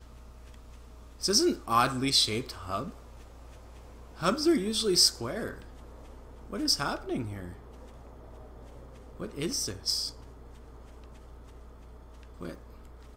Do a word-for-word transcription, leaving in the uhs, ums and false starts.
This is an oddly shaped hub. Hubs are usually square. What is happening here? What is this? What?